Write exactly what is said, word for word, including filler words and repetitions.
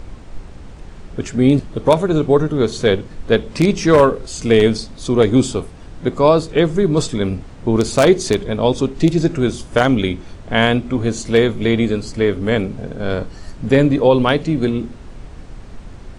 Which means the Prophet is reported to have said that teach your slaves Surah Yusuf, because every Muslim who recites it and also teaches it to his family and to his slave ladies and slave men, uh, then the Almighty will